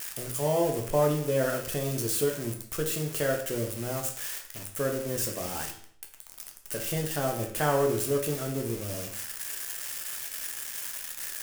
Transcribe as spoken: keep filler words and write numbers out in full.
In all, the party there obtains a certain twitching character of mouth and furtiveness of eye, that hint how the coward is lurking under the lily.